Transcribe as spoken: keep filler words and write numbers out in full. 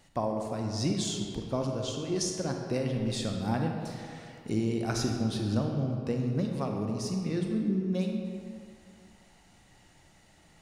Paulo faz isso por causa da sua estratégia missionária, e a circuncisão não tem nem valor em si mesmo, nem